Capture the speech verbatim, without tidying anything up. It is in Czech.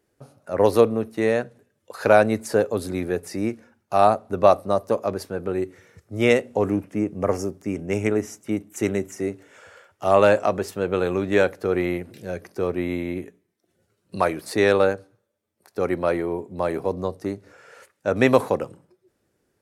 rozhodnutí chránit se od zlých věcí a dbát na to, aby jsme byli neodutí, mrzutí, nihilisti, cynici, ale aby jsme byli ľudia, ktorí, ktorí mají cíle, ktorí mají, mají hodnoty. Mimochodom,